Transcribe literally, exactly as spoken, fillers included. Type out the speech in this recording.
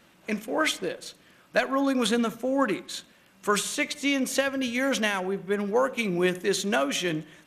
enforce this. That ruling was in the forties. For sixty and seventy years now, we've been working with this notion